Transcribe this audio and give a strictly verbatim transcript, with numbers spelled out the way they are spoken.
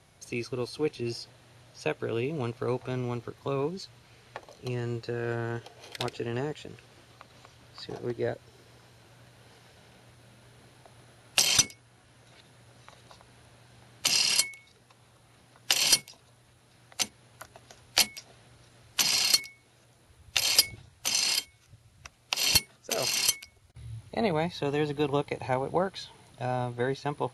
It's these little switches separately, one for open, one for close, and uh, watch it in action. See what we get. So, anyway, so there's a good look at how it works. Uh, very simple.